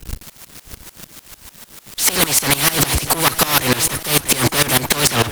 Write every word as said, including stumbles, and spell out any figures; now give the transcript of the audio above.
Silmissäni häivähti kuva Kaarinasta keittiön pöydän toisella